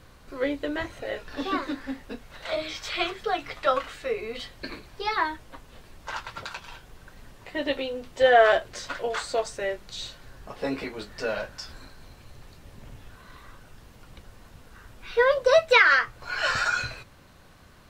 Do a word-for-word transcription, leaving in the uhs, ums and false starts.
Read the message. Yeah. It tastes like dog food. Yeah. Could have been dirt or sausage. I think it was dirt. Who did that?